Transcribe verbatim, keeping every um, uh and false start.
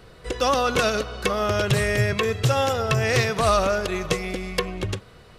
तो लखां ने मिताए वार दी